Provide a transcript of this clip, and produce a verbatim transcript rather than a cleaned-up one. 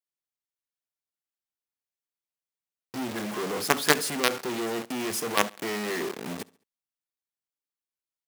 जी, बिल्कुल और सबसे अच्छी बात तो ये है कि ये सब आपके